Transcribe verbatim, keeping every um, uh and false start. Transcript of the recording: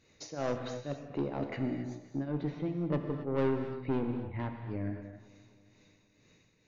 Self, said the alchemist, noticing that the boy was feeling happier.